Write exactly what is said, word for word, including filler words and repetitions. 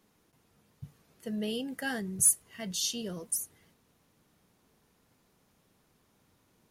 The main guns had shields.